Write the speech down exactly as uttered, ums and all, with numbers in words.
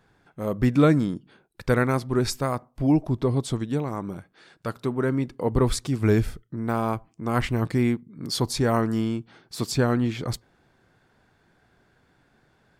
bydlení, které nás bude stát půlku toho, co vyděláme, tak to bude mít obrovský vliv na náš nějaký sociální, sociální aspekt.